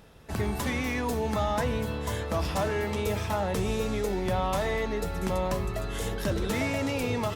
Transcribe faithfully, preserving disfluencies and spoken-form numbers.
لكن فيه ومعي راح ارمي حنيني ويا عيني دمعي خليني